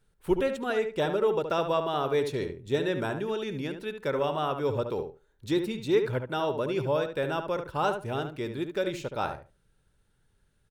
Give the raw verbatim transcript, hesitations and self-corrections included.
ફૂટેજમાં એક કૅમેરો બતાવવામાં આવે છે જેને મેન્યુઅલી નિયંત્રિત કરવામાં આવ્યો હતો જેથી જે ઘટનાઓ બની હોય તેના પર ખાસ ધ્યાન કેન્દ્રિત કરી શકાય.